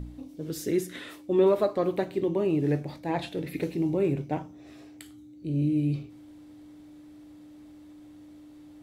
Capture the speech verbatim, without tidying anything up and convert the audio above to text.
pra vocês. O meu lavatório tá aqui no banheiro, ele é portátil, então ele fica aqui no banheiro, tá? E